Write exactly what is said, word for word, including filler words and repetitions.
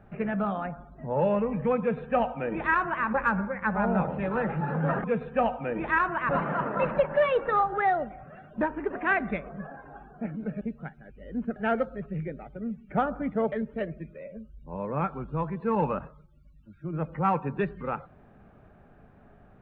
a boy. Oh, who's going to stop me? I'm, I'm, I'm, I'm, I'm not serious. Just stop me. I'm, I'm... Mister Graythorpe will. Now, look at the card, James. Keep quiet now, James. Now, look, Mister Higginbottom, can't we talk insensibly? All right, we'll talk it over. As soon as I've clouted this brat.